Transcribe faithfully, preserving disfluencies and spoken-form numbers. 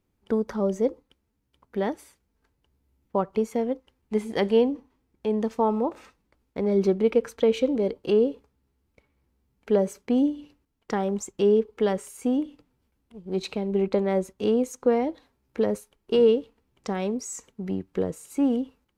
two thousand plus forty-seven. This is again in the form of an algebraic expression where A plus B times A plus C, which can be written as A square plus A times B plus C,